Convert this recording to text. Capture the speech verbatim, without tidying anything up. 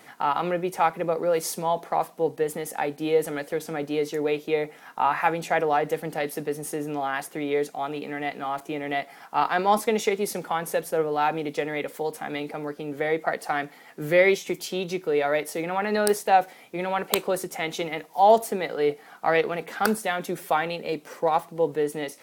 Uh, I'm going to be talking about really small, profitable business ideas. I'm going to throw some ideas your way here. Uh, having tried a lot of different types of businesses in the last three years on the internet and off the internet, uh, I'm also going to share with you some concepts that have allowed me to generate a full-time income working very part-time, very strategically, all right? So you're going to want to know this stuff. You're going to want to pay close attention. And ultimately, all right, when it comes down to finding a profitable business,